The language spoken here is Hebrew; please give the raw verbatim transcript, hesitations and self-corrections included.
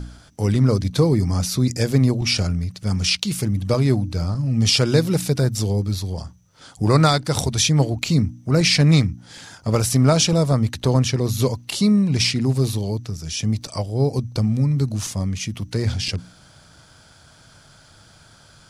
עולים לאודיטוריום העשוי אבן ירושלמית, והמשקיף אל מדבר יהודה, הוא משלב לפתע את זרועו בזרוע. הוא לא נהג כך חודשים ארוכים, אולי שנים, אבל הסמלה שלה והמקטורן שלו זועקים לשילוב הזרועות הזה, שמתארו עוד תמון בגופה משיטוטי השבת.